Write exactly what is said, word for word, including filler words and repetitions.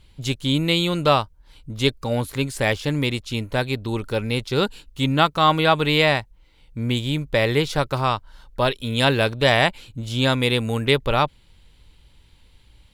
जकीन नेईं होंदा जे कौंसलिङ सैशन मेरी चिंता गी दूर करने च किन्ना कामयाब रेहा ऐ। मिगी पैह्‌लें शक्क हा, पर इ'यां लगदा ऐ जि'यां मेरे मूंढे परा